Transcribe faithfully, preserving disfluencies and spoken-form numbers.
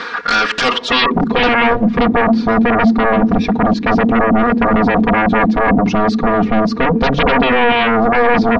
W czerwcu kolejny fragment tej maskowej trasy kuryckiej zakierowanej, tym razem pomiędzy Całą Brzeńską a Śląską. Także będę rozwijał